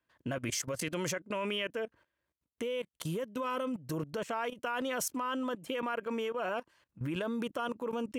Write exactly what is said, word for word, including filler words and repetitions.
न विश्वसितुं शक्नोमि यत् ते कियद्वारं दुर्दशायितानि अस्मान् मध्ये मार्गम् एव विलम्बितान् कुर्वन्ति।